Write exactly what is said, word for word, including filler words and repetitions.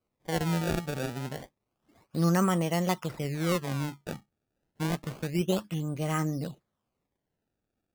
términos de la vida, en una manera en la que se vive bonito, en la que se vive en grande.